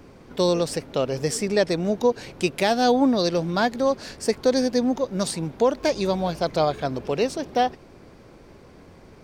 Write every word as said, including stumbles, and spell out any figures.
Todos los sectores, decirle a Temuco que cada uno de los macro sectores de Temuco nos importa y vamos a estar trabajando. Por eso está